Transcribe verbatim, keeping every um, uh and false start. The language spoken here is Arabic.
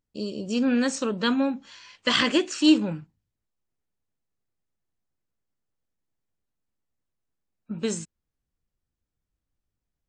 يدينوا الناس اللي قدامهم في حاجات فيهم.